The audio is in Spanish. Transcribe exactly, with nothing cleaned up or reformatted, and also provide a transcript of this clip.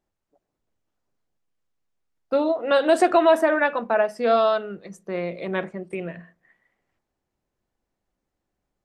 Tú, no, no sé cómo hacer una comparación, este, en Argentina.